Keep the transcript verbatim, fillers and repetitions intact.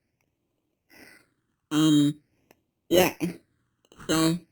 Um, yeah, so